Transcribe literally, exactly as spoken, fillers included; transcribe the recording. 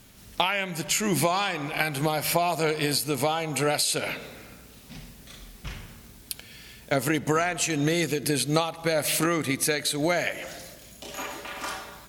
I am the true vine, and my Father is the vine dresser. Every branch in me that does not bear fruit, he takes away.